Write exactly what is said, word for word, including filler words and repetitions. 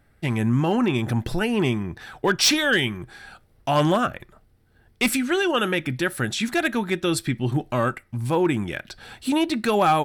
and moaning and complaining or cheering online. If you really want to make a difference, you've got to go get those people who aren't voting yet. You need to go out